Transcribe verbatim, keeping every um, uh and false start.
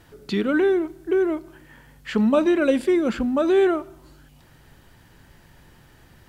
Tiro liro, liro. Shummadiro, lei figo, shummadiro.